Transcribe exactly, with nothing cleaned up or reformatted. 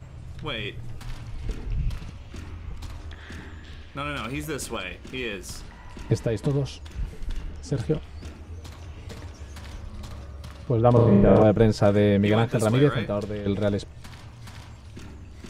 Wait. No, no, no, he's this way. He is. ¿Estáis todos, Sergio? Pues damos la rueda de prensa de Miguel Ángel Ramírez, presentador del Real España.